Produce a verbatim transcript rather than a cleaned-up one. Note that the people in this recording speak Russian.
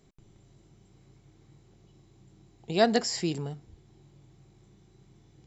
яндекс фильмы